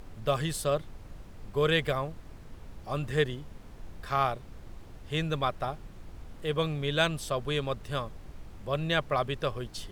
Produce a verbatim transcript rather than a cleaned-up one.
दहिसर, गोरेगाँव, ଅନ୍ଧେରି, ଖାର୍, ହିନ୍ଦ୍ ମାତା ଏବଂ Milan subway ମଧ୍ୟ ବନ୍ୟା ପ୍ଳାବିତ ହୋଇଛି ।